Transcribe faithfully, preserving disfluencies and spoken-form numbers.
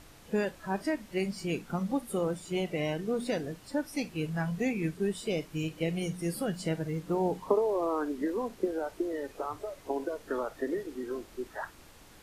그 가책 정시 강부소 시에 루셀 첩식이 낭도 유구시에디 개미 지손 제버리도 그런 지손 제가 뒤에 담다 동다 제가 틀린 지손 기타